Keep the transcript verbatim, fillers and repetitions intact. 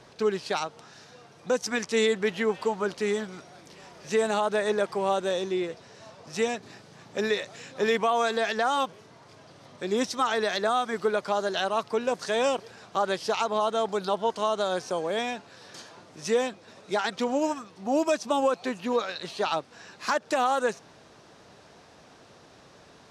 طول الشعب، بس ملتهين بجيوبكم ملتهين. زين هذا إلك وهذا إلي. زين اللي اللي يباوع الإعلام، اللي يسمع الإعلام يقول لك هذا العراق كله بخير، هذا الشعب هذا أبو النفط هذا سوين. زين يعني أنتم مو مو بس موتوا الجوع الشعب، حتى هذا